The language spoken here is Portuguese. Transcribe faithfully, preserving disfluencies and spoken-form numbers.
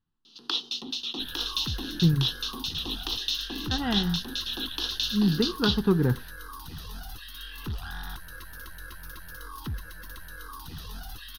Sim. É. Dentro da fotografia.